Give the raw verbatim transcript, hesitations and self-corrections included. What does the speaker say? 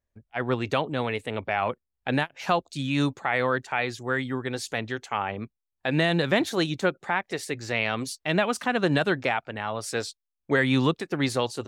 I really don't know anything about. And that helped you prioritize where you were going to spend your time. And then eventually you took practice exams. And that was kind of another gap analysis where you looked at the results of